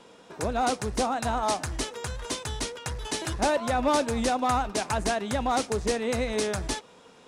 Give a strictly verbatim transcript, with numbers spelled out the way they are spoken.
ولا كتانا هر يمان ويمان بحزر يما كسري